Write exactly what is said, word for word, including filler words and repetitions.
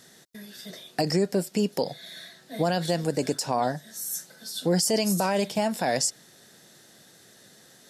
A group of people, one of them with a guitar, were sitting by the campfires.